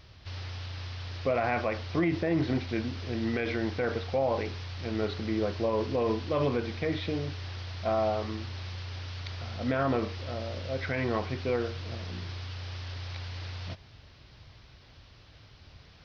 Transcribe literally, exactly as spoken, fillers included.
but I have like three things I'm interested in measuring therapist quality, and those could be like low, low level of education, um, amount of uh, training on a particular um,